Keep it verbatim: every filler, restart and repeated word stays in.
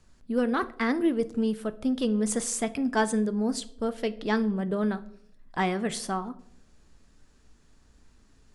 You are not angry with me for thinking Missus Second Cousin the most perfect young Madonna I ever saw?